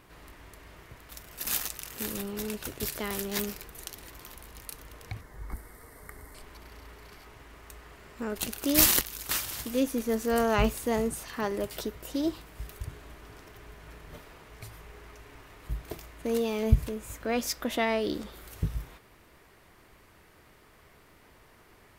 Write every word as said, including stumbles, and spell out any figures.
Ini ikannya. Hello Kitty. This is also licensed Hello Kitty. So yeah, this is Grace Crochet.